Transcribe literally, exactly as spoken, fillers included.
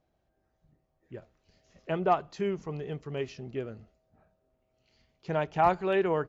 Yeah. M dot two from the information given. Can I calculate or